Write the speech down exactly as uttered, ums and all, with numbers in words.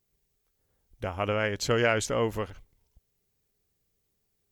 Daar hadden wij het zojuist over.